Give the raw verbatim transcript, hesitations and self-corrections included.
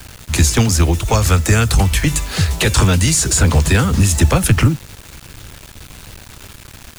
Question zéro trois vingt et un trente-huit quatre-vingt-dix cinquante et un. N'hésitez pas, faites-le.